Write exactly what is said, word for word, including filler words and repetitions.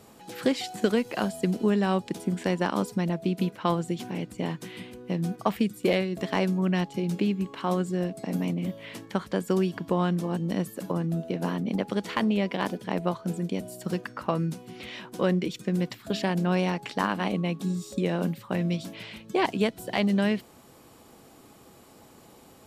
frisch zurück aus dem Urlaub bzw. aus meiner Babypause. Ich war jetzt ja ähm, offiziell drei Monate in Babypause, weil meine Tochter Zoe geboren worden ist. Und wir waren in der Bretagne gerade drei Wochen, sind jetzt zurückgekommen. Und ich bin mit frischer, neuer, klarer Energie hier und freue mich, ja, jetzt eine neue